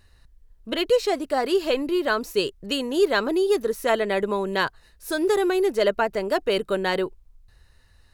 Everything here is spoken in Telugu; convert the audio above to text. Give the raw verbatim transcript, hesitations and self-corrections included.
బ్రిటిష్ అధికారి హెన్రీ రామ్సే దీన్ని రమణీయ దృశ్యాల నడుమ ఉన్న సుందరమైన జలపాతంగా పేర్కొన్నారు.